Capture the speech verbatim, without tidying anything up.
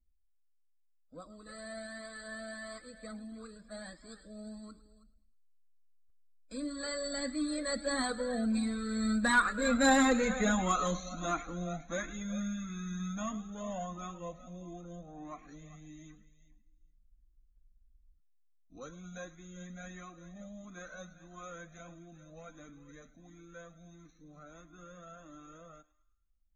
وأولئك هم الفاسقون إلا الذين تابوا من بعد ذلك وأصلحوا فإن الله غفور رحيم والذين يرمون أزواجهم ولم يكن لهم شهداء